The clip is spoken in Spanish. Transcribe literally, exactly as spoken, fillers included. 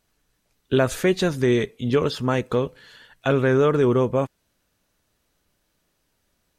Las fechas de George Michael alrededor de Europa